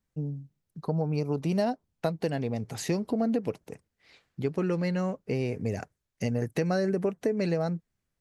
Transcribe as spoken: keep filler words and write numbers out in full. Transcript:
mm, como mi rutina, tanto en alimentación como en deporte. Yo por lo menos, eh, mira, en el tema del deporte me levanto.